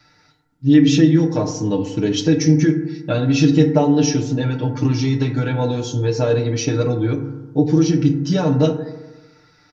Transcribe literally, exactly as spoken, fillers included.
diye bir şey yok aslında bu süreçte. Çünkü yani bir şirkette anlaşıyorsun, evet o projeyi de görev alıyorsun vesaire gibi şeyler oluyor. O proje bittiği anda